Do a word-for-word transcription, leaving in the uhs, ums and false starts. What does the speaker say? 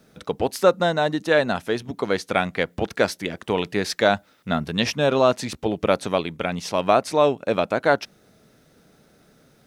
Všetko podstatné nájdete aj na facebookovej stránke podcasty Aktuality bodka es ká. Na dnešnej relácii spolupracovali Branislav Václav, Eva Takáč